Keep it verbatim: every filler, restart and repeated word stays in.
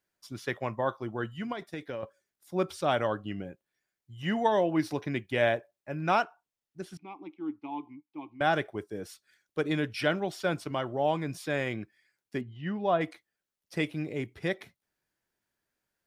to Saquon Barkley, where you might take a flip side argument. You are always looking to get, and not, this is not like you're a dog, dogmatic with this, but in a general sense, am I wrong in saying that you like taking a pick